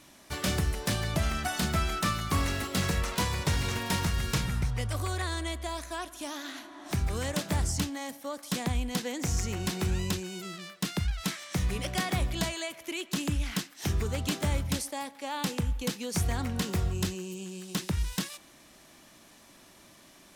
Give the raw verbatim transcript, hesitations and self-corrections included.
Δεν το χωράνε τα χαρτιά, ο έρωτας είναι φωτιά, είναι βενζίνη. Είναι καρέκλα ηλεκτρική που δεν κοιτάει ποιος θα κάει και ποιος θα μείνει.